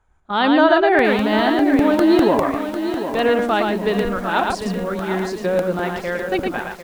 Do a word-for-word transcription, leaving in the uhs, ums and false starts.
I'm not a married man any more than you are. Better to find a bit perhaps more years ago than I care to think about.